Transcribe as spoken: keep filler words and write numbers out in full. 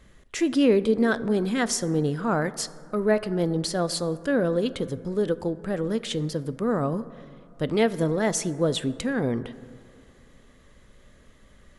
Tregear did not win half so many hearts, or recommend himself so thoroughly to the political predilections of the borough, but nevertheless he was returned.